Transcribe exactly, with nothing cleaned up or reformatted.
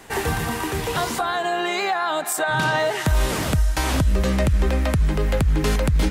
I'm finally outside.